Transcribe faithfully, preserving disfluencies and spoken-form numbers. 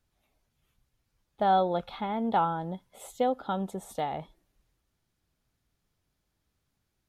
The Lacandon still come to stay.